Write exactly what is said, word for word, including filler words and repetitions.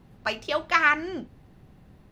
ไปเที่ยวกัน